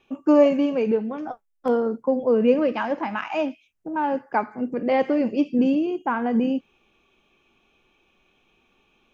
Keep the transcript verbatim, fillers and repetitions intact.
cười vì mấy đứa muốn ở cùng ở riêng với nhau cho thoải mái ấy. Nhưng mà gặp vấn đề tôi cũng ít đi, toàn là đi